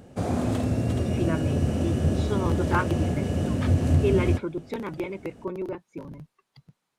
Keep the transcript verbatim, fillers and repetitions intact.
I filamenti sono dotati di petto e la riproduzione avviene per coniugazione.